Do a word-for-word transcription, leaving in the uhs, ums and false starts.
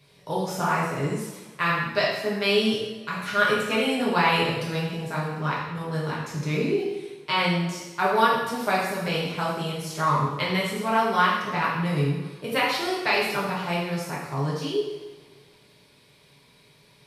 all sizes. Um, but for me, I can't, it's getting in the way of doing things I would like normally like to do. And I want to focus on being healthy and strong. And this is what I liked about Noom. It's actually based on behavioural psychology.